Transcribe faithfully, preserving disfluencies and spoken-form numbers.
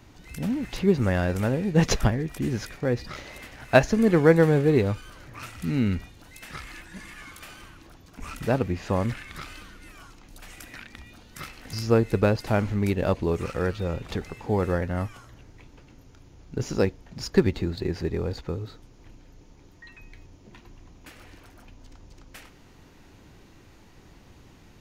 I have tears in my eyes. Am I really that tired? Jesus Christ. I still need to render my video. Hmm. That'll be fun. This is like the best time for me to upload or to, to record right now. This is like, this could be Tuesday's video, I suppose.